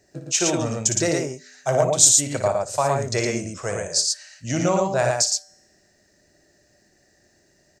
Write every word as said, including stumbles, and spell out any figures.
Children, today I want to speak about five daily prayers. You know that